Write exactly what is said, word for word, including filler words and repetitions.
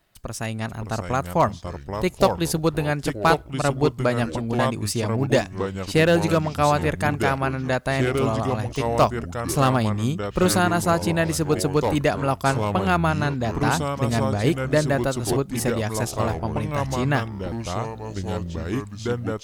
Persaingan antar platform. TikTok disebut dengan cepat merebut banyak pengguna di usia muda. Sheryl juga mengkhawatirkan keamanan data yang dikelola oleh TikTok. Selama ini, perusahaan asal Cina disebut-sebut tidak melakukan pengamanan data dengan baik dan data tersebut bisa diakses oleh pemerintah Cina.